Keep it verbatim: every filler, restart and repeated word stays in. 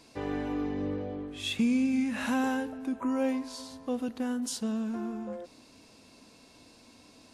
She had the grace of a dancer,